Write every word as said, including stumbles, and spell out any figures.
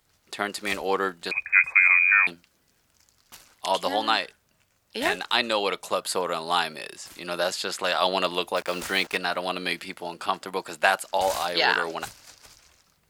turned to me and ordered just all the whole night. Yeah. And I know what a club soda and lime is. You know, that's just like, I want to look like I'm drinking. I don't want to make people uncomfortable because that's all I yeah. order when I...